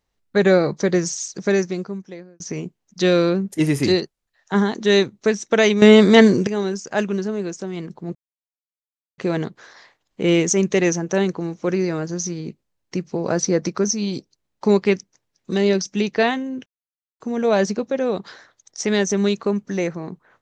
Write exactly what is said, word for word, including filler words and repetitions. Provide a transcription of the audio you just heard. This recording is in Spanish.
Pero, pero es, pero es bien complejo, sí. Yo, Sí, sí, yo, sí. ajá, yo, pues por ahí me, me han, digamos, algunos amigos también, como que bueno, eh, se interesan también como por idiomas así, tipo asiáticos y como que medio explican como lo básico, pero se me hace muy complejo.